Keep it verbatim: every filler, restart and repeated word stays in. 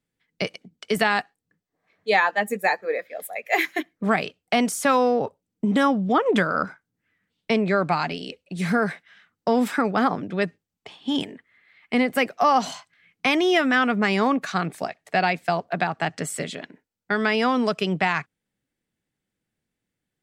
Is that? Yeah, that's exactly what it feels like. Right. And so no wonder in your body, you're overwhelmed with pain. And it's like, oh, any amount of my own conflict that I felt about that decision or my own looking back.